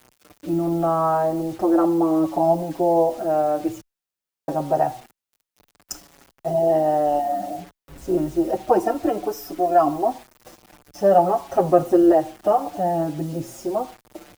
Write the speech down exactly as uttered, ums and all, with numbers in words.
in un, in un programma comico eh, che si chiama Cabaret. Eh, sì, sì. E poi sempre in questo programma c'era un'altra barzelletta eh, bellissima